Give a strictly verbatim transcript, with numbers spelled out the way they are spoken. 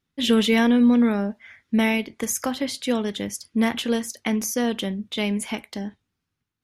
Georgiana Monro married the Scottish geologist, naturalist and surgeon James Hector.